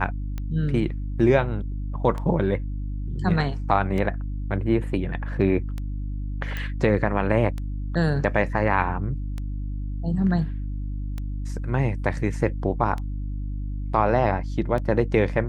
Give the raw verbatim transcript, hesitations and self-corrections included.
อืมพี่เรื่องโหดๆเลยทำไมเนี่ยตอนนี้แหละวันที่สี่เนี่ยคือเจอกันวันแรกเออจะไปสยามไปทำไมไม่แต่คือเสร็จปุ๊บอะตอนแรกอะคิดว่าจะได้เจอแค่